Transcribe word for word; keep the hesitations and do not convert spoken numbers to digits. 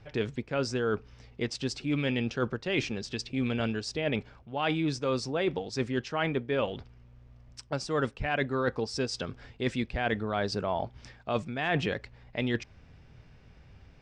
because they're it's just human interpretation, it's just human understanding. Why use those labels if you're trying to build a sort of categorical system, if you categorize it all, of magic, and you're